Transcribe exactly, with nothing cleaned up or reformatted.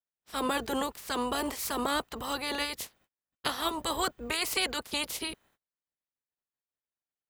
हमर दुनूक सम्बन्ध समाप्त भऽ गेल अछि आ हम बहुत बेसी दुखी छी।